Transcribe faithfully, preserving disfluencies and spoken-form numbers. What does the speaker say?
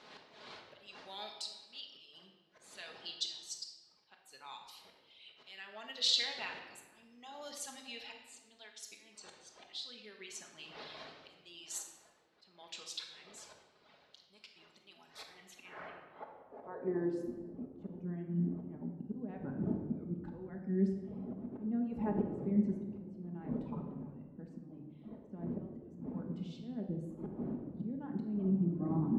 but he won't meet me, so he just cuts it off. And I wanted to share that because I know some of you have had similar experiences, especially here recently in these tumultuous times. And it could be with anyone, friends, family, partners, children, you know, whoever, co-workers. I know you've had the experiences because you and I have talked about it personally. So I felt it was important to share this. You're not doing anything wrong.